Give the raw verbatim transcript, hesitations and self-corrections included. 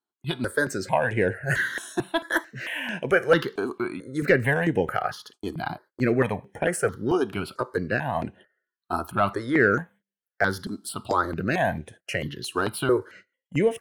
hitting the fences hard here. But like, you've got variable cost in that, you know, where the price of wood goes up and down uh, throughout the year as d- supply and demand changes, right? So you have